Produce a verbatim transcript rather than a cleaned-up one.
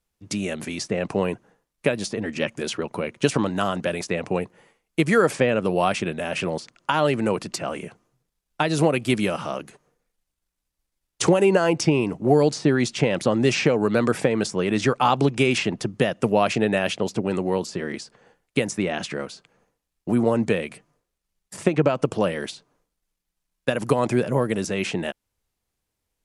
D M V standpoint, got to just interject this real quick, just from a non-betting standpoint. If you're a fan of the Washington Nationals, I don't even know what to tell you. I just want to give you a hug. twenty nineteen World Series champs on this show, remember famously, it is your obligation to bet the Washington Nationals to win the World Series against the Astros. We won big. Think about the players that have gone through that organization now.